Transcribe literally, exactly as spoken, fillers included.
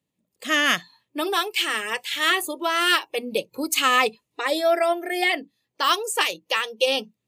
ค่ะน้องๆขาถ้าสมมุติว่าเป็นเด็กผู้ชายไปโรงเรียนต้องใส่กางเกง